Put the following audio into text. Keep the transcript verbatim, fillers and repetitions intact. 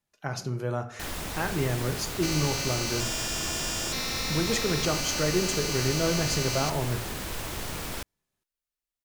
Aston Villa at the Emirates in North London. We're just going to jump straight into it really, no messing about on it.